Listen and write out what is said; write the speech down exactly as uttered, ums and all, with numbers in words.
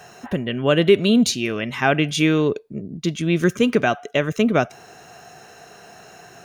happened and what did it mean to you? And how did you, did you ever think about, ever think about that?